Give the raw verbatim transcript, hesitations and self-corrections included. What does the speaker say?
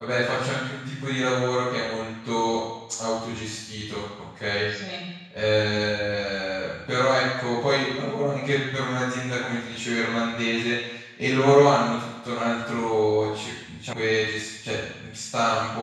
Vabbè, faccio anche un tipo di lavoro che è molto autogestito, okay, Sì. ehm, però ecco, poi lavoro anche per un'azienda, come ti dicevo, irlandese e loro hanno tutto un altro ci diciamo che ges cioè, sta un po'